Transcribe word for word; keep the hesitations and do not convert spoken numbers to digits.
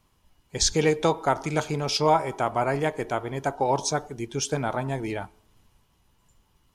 Eskeleto kartilaginosoa eta barailak eta benetako hortzak dituzten arrainak dira.